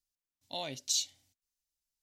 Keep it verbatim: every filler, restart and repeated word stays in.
Oich